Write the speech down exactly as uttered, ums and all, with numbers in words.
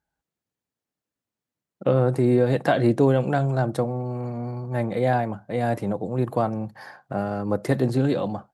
Ờ, thì, ờ, hiện tại thì tôi cũng đang làm trong ngành A I mà, A I thì nó cũng liên quan, ờ, mật thiết đến dữ liệu mà.